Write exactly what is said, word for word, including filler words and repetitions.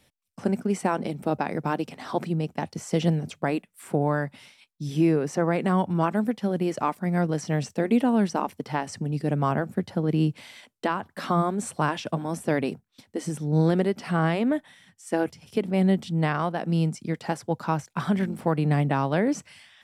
clinically sound info about your body can help you make that decision that's right for you. So right now, Modern Fertility is offering our listeners thirty dollars off the test when you go to modernfertility.com slash almost 30. This is limited time, so take advantage now. That means your test will cost one hundred forty-nine dollars.